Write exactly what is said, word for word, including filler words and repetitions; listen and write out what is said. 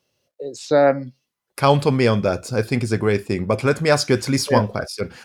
It's um Count on me on that. I think it's a great thing. But let me ask you at least Yeah. one question.